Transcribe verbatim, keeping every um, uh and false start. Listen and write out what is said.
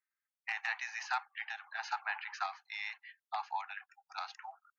and that is the subdeterminant uh, submatrix of A of order two cross two